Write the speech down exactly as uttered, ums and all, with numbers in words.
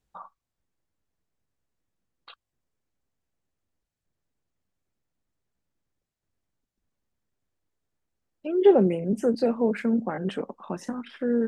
听这个名字，《最后生还者》好像是